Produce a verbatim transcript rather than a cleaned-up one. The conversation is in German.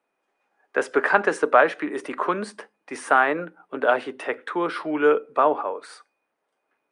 Das bekannteste Beispiel ist die Kunst-, Design- und Architekturschule Bauhaus.